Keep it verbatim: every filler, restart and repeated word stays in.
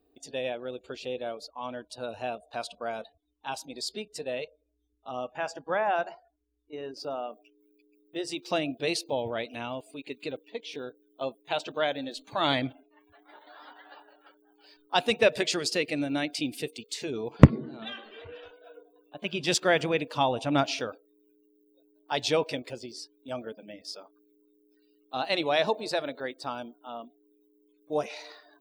today. I really appreciate it. I was honored to have Pastor Brad ask me to speak today. Uh, Pastor Brad is uh, busy playing baseball right now. If we could get a picture of Pastor Brad in his prime. I think that picture was taken in nineteen fifty-two. Uh, I think he just graduated college. I'm not sure. I joke him because he's younger than me. So uh, anyway, I hope he's having a great time. Um, boy,